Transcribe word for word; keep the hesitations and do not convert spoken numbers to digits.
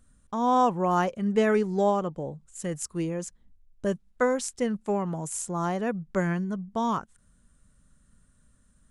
"All right, and very laudable," said Squeers. "But first and foremost, Slider, burn the box."